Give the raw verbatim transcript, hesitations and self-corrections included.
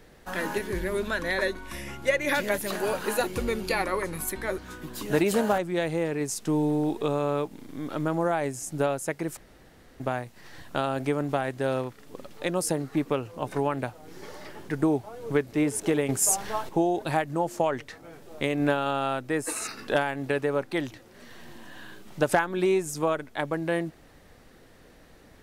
The reason why we are here is to uh, memorize the sacrifice by, uh, given by the innocent people of Rwanda to do with these killings, who had no fault in uh, this, and they were killed. The families were abandoned